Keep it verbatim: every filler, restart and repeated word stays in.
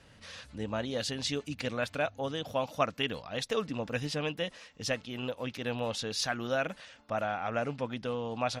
de María Asensio, Iker Lastra o de Juanjo Artero. A este último precisamente es a quien hoy queremos eh, saludar para hablar un poquito más